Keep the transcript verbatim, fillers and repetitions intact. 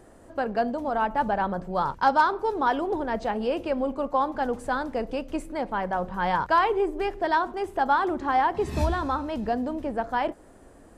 पर गंदम और आटा बरामद हुआ। अवाम को मालूम होना चाहिए कि मुल्क और कौम का नुकसान करके किसने फायदा उठाया। कायद हिज़्ब इख्तिलाफ ने सवाल उठाया कि सोलह माह में गंदम के ज़खायर